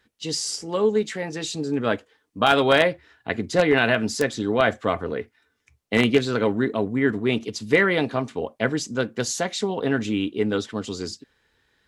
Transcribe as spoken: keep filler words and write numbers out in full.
just slowly transitions into like, by the way, I can tell you're not having sex with your wife properly. And he gives it like a, re- a weird wink. It's very uncomfortable. Every the, the sexual energy in those commercials is